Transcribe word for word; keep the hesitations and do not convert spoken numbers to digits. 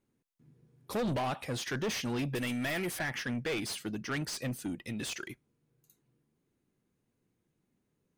Kulmbach has traditionally been a manufacturing base for the drinks and food industry.